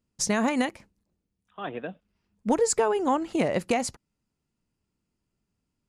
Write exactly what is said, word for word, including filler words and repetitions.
Now, hey, Nick. Hi, Heather. What is going on here? If gas